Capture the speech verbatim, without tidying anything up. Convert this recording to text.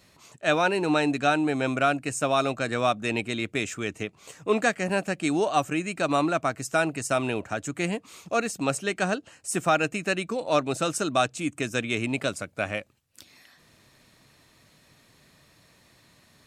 ऐवानी नुमाइंदगान में मेंबरान के सवालों का जवाब देने के लिए पेश हुए थे। उनका कहना था कि वो अफरीदी का मामला पाकिस्तान के सामने उठा चुके हैं और इस मसले का हल सिफारती तरीकों और मुसलसल बातचीत के जरिए ही निकल सकता है।